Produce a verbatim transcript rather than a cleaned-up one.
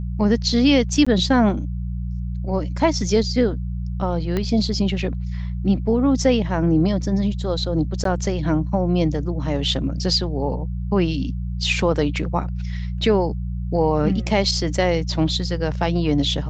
我的职业基本上，我开始接触，呃，有一件事情就是，你不入这一行，你没有真正去做的时候，你不知道这一行后面的路还有什么。这是我会说的一句话。就我一嗯开始在从事这个翻译员的时候。